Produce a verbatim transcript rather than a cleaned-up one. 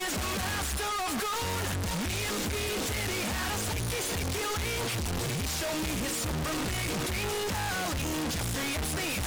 is the master of gold. Me and P. Diddy had a sneaky, sneaky link. He showed me his super big ding-a-ling. Jeffrey Epstein